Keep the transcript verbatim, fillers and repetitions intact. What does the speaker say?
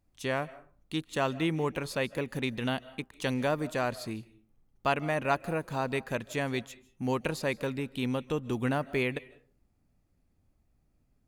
ਚ ਕੀ ਚੱਲਦੀ ਮੋਟਰ-ਸਾਈਕਲ ਖ਼ਰੀਦਣਾ ਇੱਕ ਚੰਗਾ ਵਿਚਾਰ ਸੀ, ਪਰ ਮੈਂ ਰੱਖ-ਰਖਾਅ ਦੇ ਖ਼ਰਚਿਆਂ ਵਿੱਚ ਮੋਟਰ-ਸਾਈਕਲ ਦੀ ਕੀਮਤ ਤੋਂ ਦੁੱਗਣਾ ਪੇਡ